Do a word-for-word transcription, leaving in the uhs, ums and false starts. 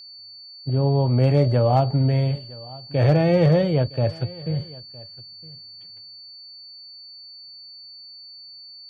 जो वो मेरे जवाब में कह रहे हैं या कह सकते हैं।